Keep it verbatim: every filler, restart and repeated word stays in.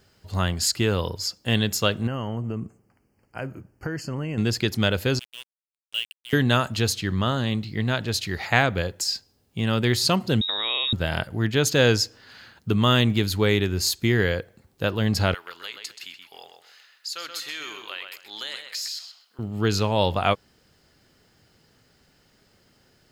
applying skills. And it's like, no, the I personally, and this gets metaphysical, like you're not just your mind, you're not just your habits. You know, there's something wrong with that. We're just as the mind gives way to the spirit that learns how to relate to people, so too, like licks resolve out.